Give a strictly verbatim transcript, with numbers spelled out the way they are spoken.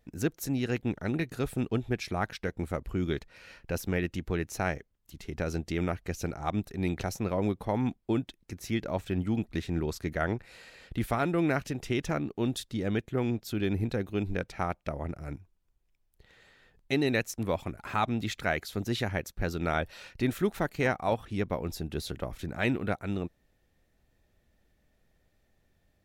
siebzehnjährigen angegriffen und mit Schlagstöcken verprügelt. Das meldet die Polizei. Die Täter sind demnach gestern Abend in den Klassenraum gekommen und gezielt auf den Jugendlichen losgegangen. Die Fahndung nach den Tätern und die Ermittlungen zu den Hintergründen der Tat dauern an. In den letzten Wochen haben die Streiks von Sicherheitspersonal den Flugverkehr auch hier bei uns in Düsseldorf den einen oder anderen